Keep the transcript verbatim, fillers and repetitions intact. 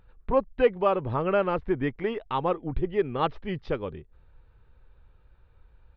প্রত্যেকবার ভাংড়া নাচতে দেখলেই আমার উঠে গিয়ে নাচতে ইচ্ছা করে।